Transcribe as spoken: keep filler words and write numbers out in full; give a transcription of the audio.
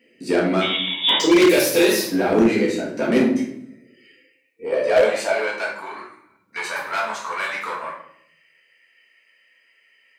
llama... Únicas tres. La única, exactamente. Eh, allá Belisario Betancourt desayunamos con él y con